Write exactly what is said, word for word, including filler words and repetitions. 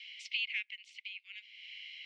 Speed happens to be one of